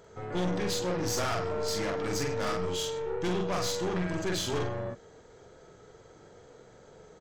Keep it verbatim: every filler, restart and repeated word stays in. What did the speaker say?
contextualizados e apresentados pelo pastor e professor